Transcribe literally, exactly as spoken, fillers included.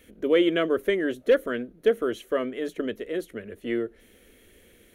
the way you number fingers different differs from instrument to instrument. If you're